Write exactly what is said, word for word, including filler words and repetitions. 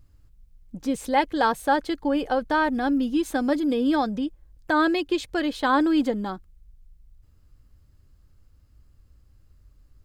जिसलै क्लासा च कोई अवधारणा मिगी समझ नेईं औंदी तां में किश परेशान होई जन्नां।